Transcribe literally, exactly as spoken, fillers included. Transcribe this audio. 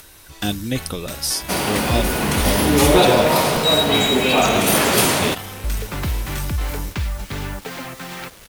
and Nicholas, or often called Jack.